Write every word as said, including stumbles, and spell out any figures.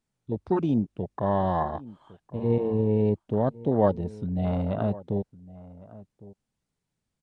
とプリンとか、えーと、あとはですね、えっと、